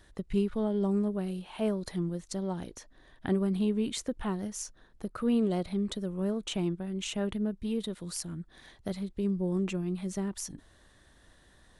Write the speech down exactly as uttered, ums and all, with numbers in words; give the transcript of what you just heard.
The people along the way hailed him with delight, and when he reached the palace, the queen led him to the royal chamber and showed him a beautiful son that had been born during his absence.